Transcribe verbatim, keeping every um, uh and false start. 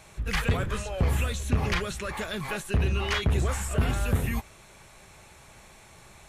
Vapors, flights to the west like I invested in the Lakers. At least a few